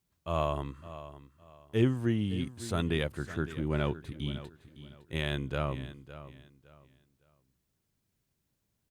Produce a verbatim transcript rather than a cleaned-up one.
Um, every Sunday after church, we went out to eat, and um,